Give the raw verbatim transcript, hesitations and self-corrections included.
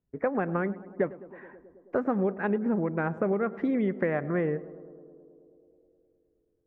ก็เหมือนน้องแบบถ้าสมมติอันนี้สมมตินะสมมติว่าพี่มีแฟนเว้ย